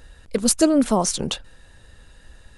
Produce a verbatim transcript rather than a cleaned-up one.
It was still unfastened.